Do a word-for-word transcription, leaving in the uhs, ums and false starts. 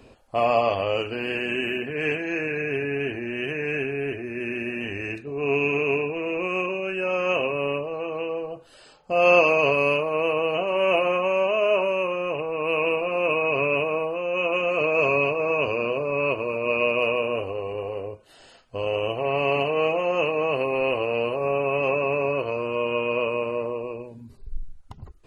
Alleluia.